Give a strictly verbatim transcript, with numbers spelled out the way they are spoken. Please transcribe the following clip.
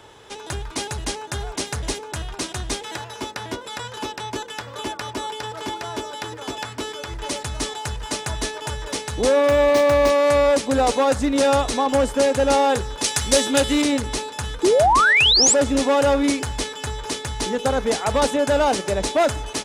وقولها باجينيا ماما استاذ دلال نجمدين وبجنو بالاوي يا طرفي عباس يا دلال قالك فك